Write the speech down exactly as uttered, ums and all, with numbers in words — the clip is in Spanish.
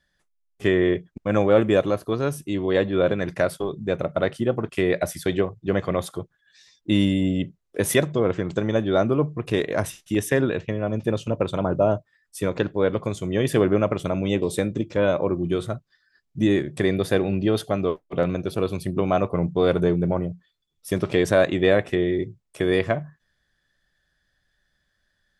Que, bueno, voy a olvidar las cosas y voy a ayudar en el caso de atrapar a Kira porque así soy yo, yo me conozco. Y es cierto, al final termina ayudándolo porque así es él, él generalmente no es una persona malvada, sino que el poder lo consumió y se vuelve una persona muy egocéntrica, orgullosa, di- queriendo ser un dios cuando realmente solo es un simple humano con un poder de un demonio. Siento que esa idea que, que deja